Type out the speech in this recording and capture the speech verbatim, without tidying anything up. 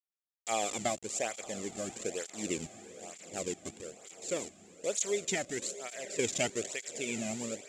uh, about the Sabbath in regards to their eating, uh, how they prepare. So let's read chapter uh, Exodus chapter sixteen. I'm going to